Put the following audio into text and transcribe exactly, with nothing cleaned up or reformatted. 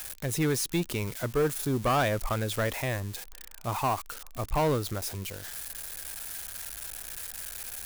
As he was speaking, a bird flew by upon his right hand, a hawk, Apollo's messenger.